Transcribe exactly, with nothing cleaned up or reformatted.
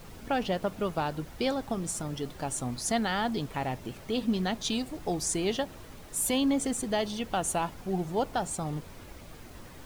Projeto aprovado pela Comissão de Educação do Senado em caráter terminativo, ou seja, sem necessidade de passar por votação no